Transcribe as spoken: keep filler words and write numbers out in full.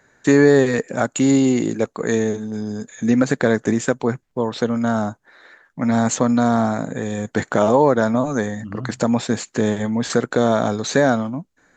Sí, ve, aquí la co- el- Lima se caracteriza pues por ser una, una zona eh, pescadora, ¿no? De, porque Ujú. estamos este, muy cerca al océano, ¿no?